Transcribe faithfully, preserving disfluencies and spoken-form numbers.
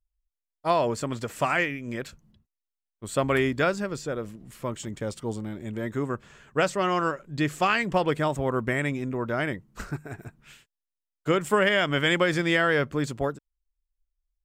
Oh, someone's defying it. So somebody does have a set of functioning testicles in, in Vancouver. Restaurant owner defying public health order banning indoor dining. Good for him. If anybody's in the area, please support